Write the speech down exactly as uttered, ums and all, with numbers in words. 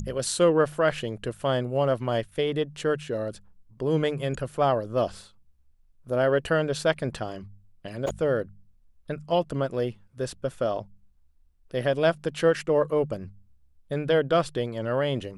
It was so refreshing to find one of my faded churchyards blooming into flower thus, that I returned a second time, and a third, and ultimately this befell. They had left the church door open, in their dusting and arranging,